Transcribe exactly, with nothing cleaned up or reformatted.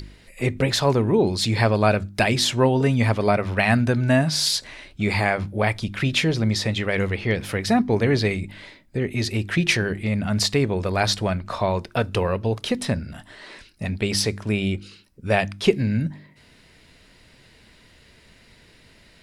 it breaks all the rules. You have a lot of dice rolling, you have a lot of randomness, you have wacky creatures. Let me send you right over here. For example, there is a there is a creature in Unstable, the last one, called Adorable Kitten. And basically that kitten